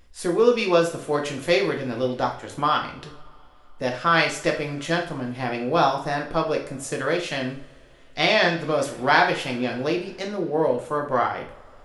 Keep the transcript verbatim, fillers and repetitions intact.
Sir Willoughby was the fortune favourite in the little doctor's mind. That high-stepping gentleman having wealth and public consideration, and the most ravishing young lady in the world for a bride.